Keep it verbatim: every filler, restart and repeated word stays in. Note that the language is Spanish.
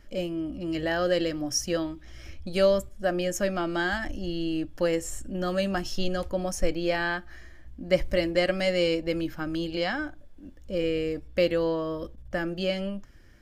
en, en el lado de la emoción. Yo también soy mamá y pues no me imagino cómo sería desprenderme de, de mi familia, eh, pero también